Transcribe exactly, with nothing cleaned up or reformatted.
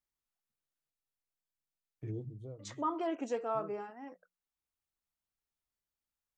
İyi, güzel. Çıkmam gerekecek abi yani.